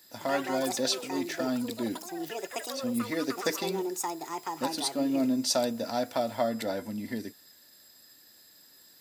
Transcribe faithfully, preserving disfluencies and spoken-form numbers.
The hard drive desperately trying to boot. So when you hear the clicking, that's what's going on inside the iPod hard drive when you hear the